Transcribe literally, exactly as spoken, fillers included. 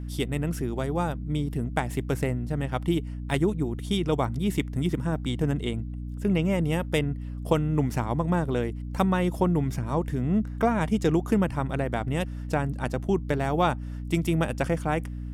เขียนในหนังสือไว้ว่ามีถึง แปดสิบเปอร์เซ็นต์ ใช่ไหมครับที่อายุอยู่ที่ระหว่าง ยี่สิบถึงยี่สิบห้า ปีเท่านั้นเองซึ่งในแง่นี้เป็นคนหนุ่มสาวมากๆเลยทำไมคนหนุ่มสาวถึงกล้าที่จะลุกขึ้นมาทำอะไรแบบนี้อาจารย์อาจจะพูดไปแล้วว่าจริงๆมันอาจจะคล้ายๆ